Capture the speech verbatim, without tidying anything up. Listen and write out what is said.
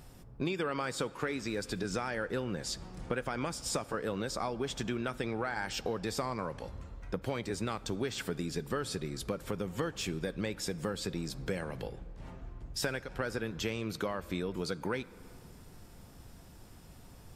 Neither am I so crazy as to desire illness, but if I must suffer illness, I'll wish to do nothing rash or dishonorable. The point is not to wish for these adversities, but for the virtue that makes adversities bearable. Seneca President James Garfield was a great